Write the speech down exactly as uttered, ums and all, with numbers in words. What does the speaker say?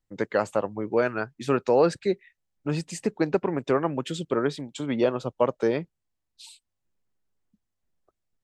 que va a estar muy buena. Y sobre todo es que, no sé si te diste cuenta, prometieron a muchos superhéroes y muchos villanos aparte, ¿eh?